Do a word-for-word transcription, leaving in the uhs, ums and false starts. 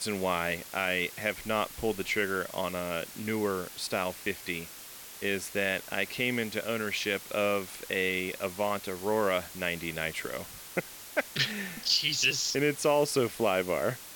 reason why I have not pulled the trigger on a newer style fifty is that I came into ownership of a Avant Aurora ninety Nitro. Jesus. And it's also Flybar.